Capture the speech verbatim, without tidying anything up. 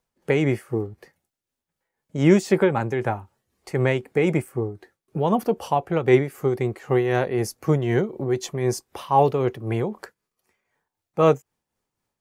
baby food. 이유식을 만들다, to make baby food. One of the popular baby food in Korea is bunyu, which means powdered milk. But